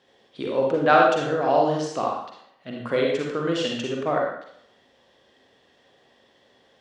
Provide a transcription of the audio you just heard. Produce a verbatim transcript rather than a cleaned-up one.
He opened out to her all his thought, and craved her permission to depart.